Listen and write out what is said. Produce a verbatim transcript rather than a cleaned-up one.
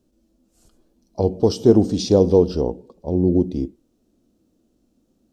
El pòster oficial del joc, el logotip.